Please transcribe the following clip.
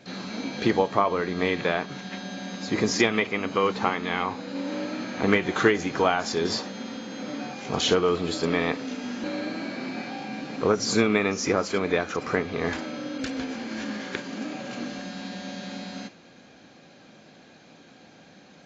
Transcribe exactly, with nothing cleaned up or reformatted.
people have probably already made that. So you can see I'm making a bow tie now. I made the crazy glasses. I'll show those in just a minute. But let's zoom in and see how it's doing with the actual print here.